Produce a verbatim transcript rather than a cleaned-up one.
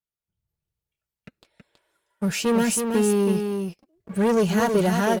Or she must, or she must be, be really happy to have